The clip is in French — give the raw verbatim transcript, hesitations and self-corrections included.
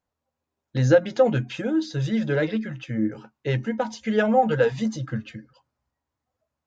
Les habitants de Pieusse vivent de l'agriculture, et plus particulièrement de la viticulture.